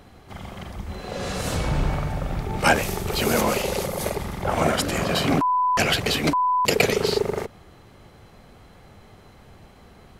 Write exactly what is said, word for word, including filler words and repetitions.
Vale, yo me voy. Vámonos, tío, yo soy un... Ya lo sé que soy un... ¿Qué queréis?